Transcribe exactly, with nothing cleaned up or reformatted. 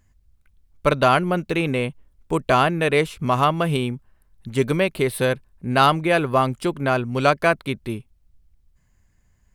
ਪ੍ਰਧਾਨ ਮੰਤਰੀ ਨੇ ਭੂਟਾਨ ਨਰੇਸ਼ ਮਹਾਮਹਿਮ ਜਿਗਮੇ ਖੇਸਰ ਨਾਮਗਯਾਲ ਵਾਂਗਚੁਕ ਨਾਲ ਮੁਲਾਕਾਤ ਕੀਤੀ